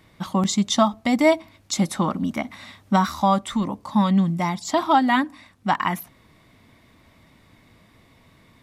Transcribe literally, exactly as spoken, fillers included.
خورشید شاه بده چطور میده و خاطور و کانون در چه حالن و از